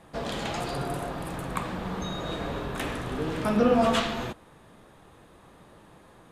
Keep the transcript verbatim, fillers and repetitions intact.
అందరూ